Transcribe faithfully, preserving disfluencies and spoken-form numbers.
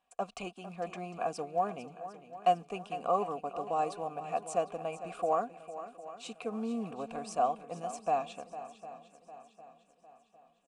of taking her dream as a warning, and thinking over what the wise woman had said the night before, she communed with herself in this fashion.